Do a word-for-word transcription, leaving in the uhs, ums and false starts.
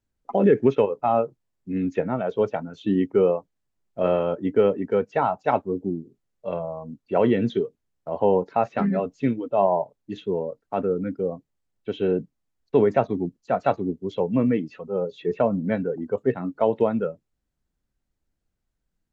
抛猎鼓手它，嗯，简单来说讲的是一个，呃，一个一个架架子鼓，呃，表演者，然后他想要嗯进入到一所他的那个，就是作为架子鼓架架子鼓鼓手梦寐以求的学校里面的一个非常高端的